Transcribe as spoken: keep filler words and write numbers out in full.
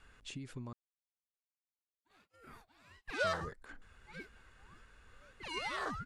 Chief among Warwick.